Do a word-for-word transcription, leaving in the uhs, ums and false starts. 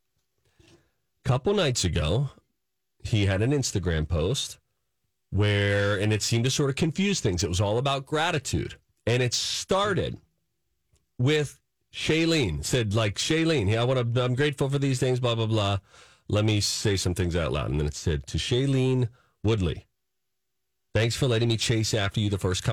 A couple nights ago, he had an Instagram post where, and it seemed to sort of confuse things. It was all about gratitude. And it started with Shailene. Said, like, Shailene, yeah, I want to, I'm grateful for these things, blah, blah, blah. Let me say some things out loud. And then it said, to Shailene Woodley, thanks for letting me chase after you the first